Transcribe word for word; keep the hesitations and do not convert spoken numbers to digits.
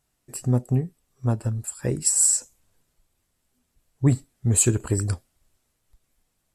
Est-il maintenu, madame Fraysse ? Oui, monsieur le président.